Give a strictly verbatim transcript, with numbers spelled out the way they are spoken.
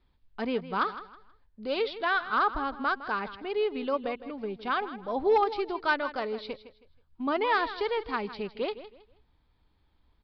અરે વાહ! દેશના આ ભાગમાં કાશ્મીરી વિલો બેટનું વેચાણ બહુ ઓછી દુકાનો કરે છે. મને આશ્ચર્ય થાય છે કે